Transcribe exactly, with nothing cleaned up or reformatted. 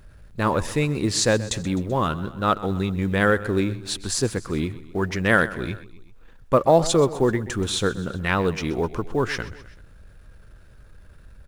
Now a thing is said to be one not only numerically, specifically, or generically, but also according to a certain analogy or proportion.